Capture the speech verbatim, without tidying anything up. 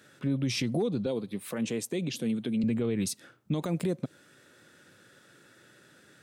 предыдущие годы, да, вот эти франчайз-теги, что они в итоге не договорились. Но конкретно